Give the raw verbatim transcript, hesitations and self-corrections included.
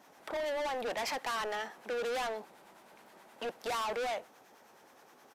พรุ่งนี้วันหยุดราชการนะรู้หรือยังหยุดยาวด้วย